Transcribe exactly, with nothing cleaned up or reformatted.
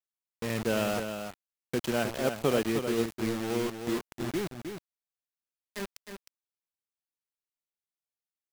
And uh, in that episode I did, we will